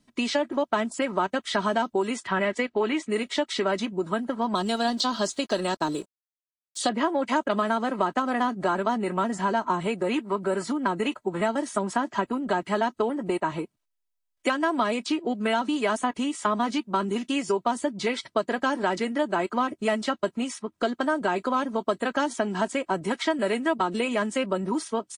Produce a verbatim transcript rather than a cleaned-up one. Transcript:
T shirt व पॅन्टचे वाटप Shahada police ठाण्याचे पोलीस निरीक्षक शिवाजी बुधवंत व मान्यवरांच्या हस्ते करण्यात आले। सध्या मोठ्या प्रमाणावर वातावरणात गारवा निर्माण झाला आहे। गरीब व गरजू नागरिक उघड्यावर संसार थाटून गाठ्याला तोंड देत आहेत। त्यांना मायेची ऊब मिळावी यासाठी सामाजिक बांधिलकी जोपासत ज्येष्ठ पत्रकार राजेंद्र गायकवाड यांच्या पत्नी स्व कल्पना गायकवाड व पत्रकार संघाचे अध्यक्ष नरेंद्र बागले यांचे बंधू स्व